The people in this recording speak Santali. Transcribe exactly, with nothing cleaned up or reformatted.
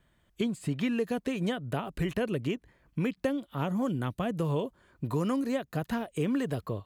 ᱤᱧ ᱥᱤᱜᱤᱞ ᱞᱮᱠᱟᱛᱮ ᱤᱧᱟᱹᱜ ᱫᱟᱜ ᱯᱷᱤᱞᱴᱟᱨ ᱞᱟᱹᱜᱤᱫ ᱢᱤᱫᱴᱟᱝ ᱟᱨᱦᱚᱸ ᱱᱟᱯᱟᱭ ᱫᱚᱦᱚ ᱜᱚᱱᱚᱝ ᱨᱮᱭᱟᱜ ᱠᱟᱛᱷᱟ ᱮᱢ ᱞᱮᱫᱟ ᱠᱚ ᱾